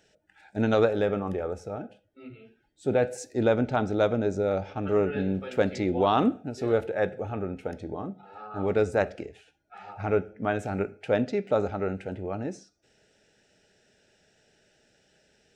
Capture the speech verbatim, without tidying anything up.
and another eleven on the other side. Mm-hmm. So that's eleven times eleven is one hundred twenty-one. And so yeah. we have to add one hundred twenty-one. Ah. And what does that give? Ah. one hundred minus one hundred twenty plus one hundred twenty-one is?